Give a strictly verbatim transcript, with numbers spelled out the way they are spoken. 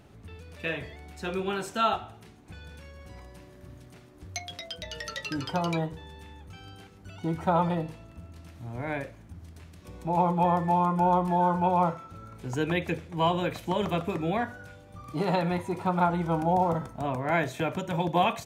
Okay, tell me when to stop. Keep coming. Keep coming. All right. More, more, more, more, more, more. Does that make the lava explode if I put more? Yeah, it makes it come out even more. All right, should I put the whole box?